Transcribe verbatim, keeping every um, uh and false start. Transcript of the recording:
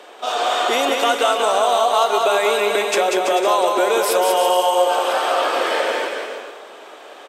این قدم ها اربعین به کربلا برسان.